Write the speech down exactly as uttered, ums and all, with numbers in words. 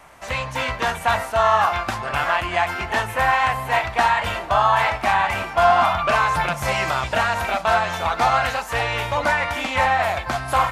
Gente dança só, Dona Maria que dança essa, é carimbó, é carimbó. Braço pra cima, braço pra baixo, agora já sei como é que é. Só